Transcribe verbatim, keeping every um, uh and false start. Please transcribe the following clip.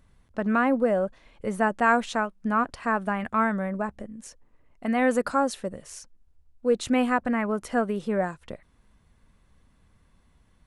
But my will is that thou shalt not have thine armour and weapons, and there is a cause for this, which mayhappen I will tell thee hereafter.